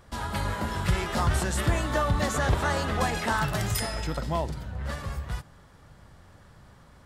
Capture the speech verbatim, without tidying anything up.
А чего так мало-то?